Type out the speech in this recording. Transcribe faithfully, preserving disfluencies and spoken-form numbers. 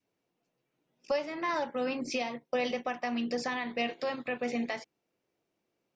Fue senador provincial por el departamento San Alberto en representación del Departamento Limítrofe.